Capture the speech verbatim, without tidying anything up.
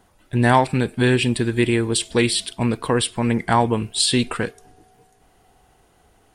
An alternate version to the video was placed on the corresponding album, "Secret".